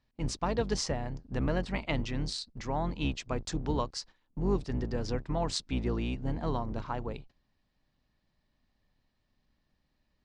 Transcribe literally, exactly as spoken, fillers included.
In spite of the sand, the military engines, drawn each by two bullocks, moved in the desert more speedily than along the highway.